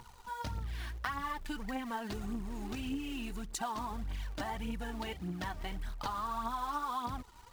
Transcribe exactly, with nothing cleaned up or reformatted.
I could wear my Louis Vuitton, but even with nothing on,